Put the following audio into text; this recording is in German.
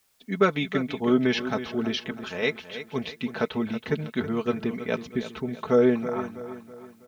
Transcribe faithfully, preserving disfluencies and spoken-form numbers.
Überwiegend römisch-katholisch geprägt und die Katholiken gehören dem Erzbistum Köln an.